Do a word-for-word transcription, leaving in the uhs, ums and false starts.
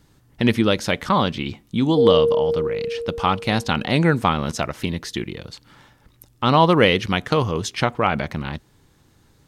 And if you like psychology, you will love All the Rage, the podcast on anger and violence out of Phoenix Studios. On All the Rage, my co-host Chuck Rybeck and I